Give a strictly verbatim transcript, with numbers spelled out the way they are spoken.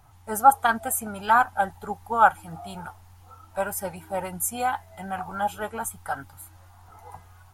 Es bastante similar al truco argentino, pero se diferencia en algunas reglas y cantos.